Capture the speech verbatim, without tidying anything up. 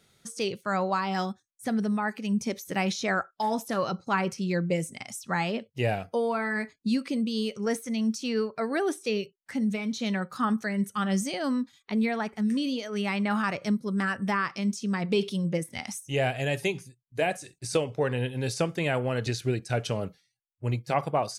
estate for a while, some of the marketing tips that I share also apply to your business, right? Yeah. Or you can be listening to a real estate convention or conference on a Zoom, and you're like, immediately, I know how to implement that into my baking business. Yeah. And I think that's so important. And there's something I want to just really touch on. When you talk about